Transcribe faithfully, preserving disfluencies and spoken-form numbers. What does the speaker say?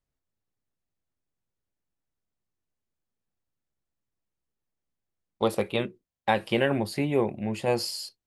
Pues aquí en, aquí en Hermosillo, muchas.